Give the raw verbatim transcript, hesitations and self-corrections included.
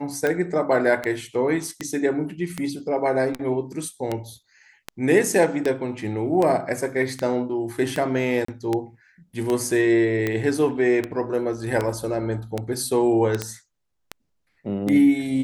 consegue trabalhar questões que seria muito difícil trabalhar em outros pontos. Nesse A Vida Continua, essa questão do fechamento, de você resolver problemas de relacionamento com pessoas, Hum, e